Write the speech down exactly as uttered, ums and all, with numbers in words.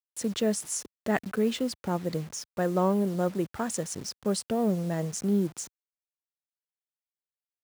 suggests that gracious providence by long and lovely processes forestalling man's needs.